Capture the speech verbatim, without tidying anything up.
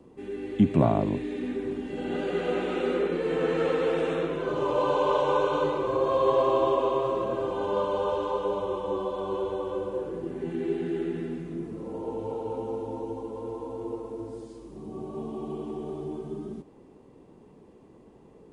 i plavo.